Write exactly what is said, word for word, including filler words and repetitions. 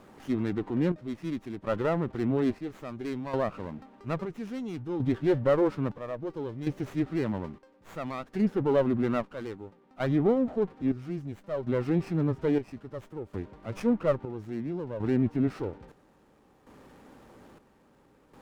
Архивный документ в эфире телепрограммы «Прямой эфир» с Андреем Малаховым. На протяжении долгих лет Дорошина проработала вместе с Ефремовым. Сама актриса была влюблена в коллегу, а его уход из жизни стал для женщины настоящей катастрофой, о чем Карпова заявила во время телешоу.